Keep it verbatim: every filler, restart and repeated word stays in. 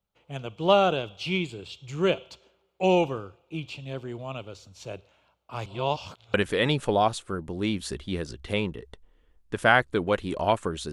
And the blood of Jesus dripped over each and every one of us and said, Ayoch. But if any philosopher believes that he has attained it, the fact that what he offers is